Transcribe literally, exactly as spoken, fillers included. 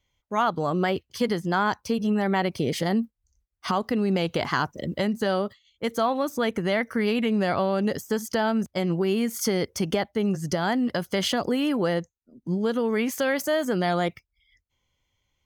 problem. My kid is not taking their medication. How can we make it happen? And so it's almost like they're creating their own systems and ways to to get things done efficiently with little resources. And they're like,